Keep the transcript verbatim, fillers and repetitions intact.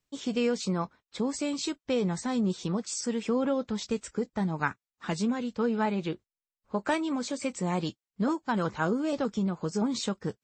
秀吉の朝鮮出兵の際に日持ちする兵糧として作ったのが始まりと言われる。他にも諸説あり、農家の田植え時の保存食、